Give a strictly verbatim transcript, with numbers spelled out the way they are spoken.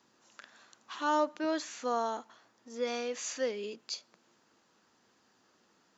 How beautiful they fit!